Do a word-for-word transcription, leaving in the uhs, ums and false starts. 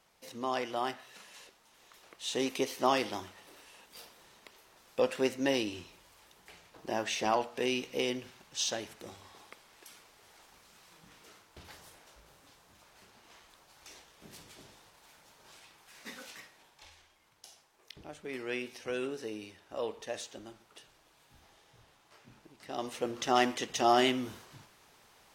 My life seeketh thy life, but with me thou shalt be in safeguard. As we read through the Old Testament, we come from time to time